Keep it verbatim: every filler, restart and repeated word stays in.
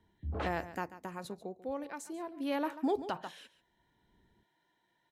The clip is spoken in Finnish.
äh, tähän sukupuoliasiaan vielä, mutta